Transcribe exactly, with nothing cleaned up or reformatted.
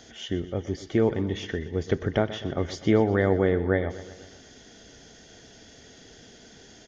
offshoot of the steel industry was the production of steel railway rail.